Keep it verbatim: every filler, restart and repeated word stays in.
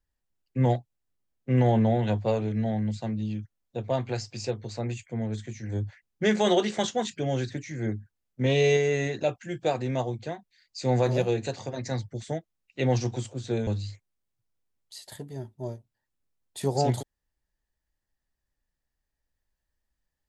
Non, non, non, y a pas, de- non, non, samedi. Y a pas un plat spécial pour samedi, tu peux manger ce que tu veux. Même vendredi, franchement, tu peux manger ce que tu veux. Mais la plupart des Marocains, si on va dire Ouais, euh, quatre-vingt-quinze pour cent, ils mangent le couscous euh, vendredi. c'est très bien, ouais. Tu C'est une rentres.